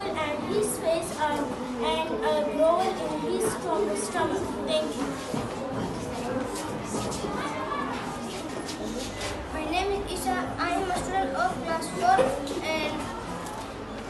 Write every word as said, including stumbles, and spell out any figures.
And his face uh, and a growl in his stomach. Thank you. My name is Isha. I am a student of class four and